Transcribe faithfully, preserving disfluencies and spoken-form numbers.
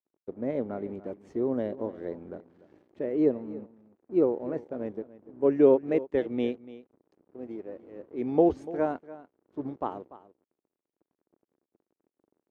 per me è una limitazione orrenda. Cioè io, non, io onestamente voglio mettermi, come dire, in mostra su un palco.